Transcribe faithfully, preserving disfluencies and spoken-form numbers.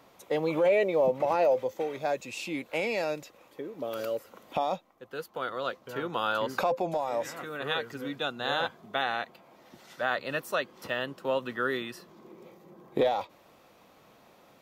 And we ran you a mile before we had you shoot, and two miles. Huh? At this point, we're like yeah, two miles. Two, couple miles. Yeah, two and a half, because we've done that yeah. back, back, and it's like ten, twelve degrees. Yeah.